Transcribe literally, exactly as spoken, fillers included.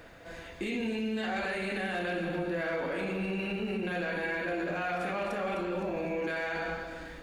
إن علينا للهدى وإن لنا للآخرة والأولى